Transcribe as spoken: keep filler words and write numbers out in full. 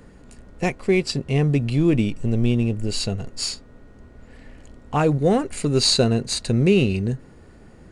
That creates an ambiguity in the meaning of this sentence. I want for the sentence to mean